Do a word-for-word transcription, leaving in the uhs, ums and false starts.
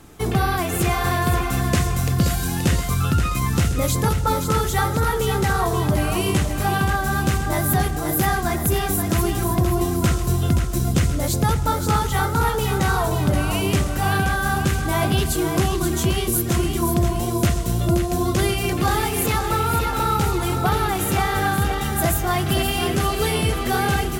На что похожа мамина улыбка, на зорьку золотистую. На что похожа мамина улыбка, на речку лучистую. Улыбайся, мама, улыбайся, со своей улыбкой.